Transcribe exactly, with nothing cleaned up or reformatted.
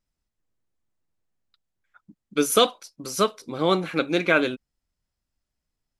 بالظبط بالظبط، ما هو ان احنا بنرجع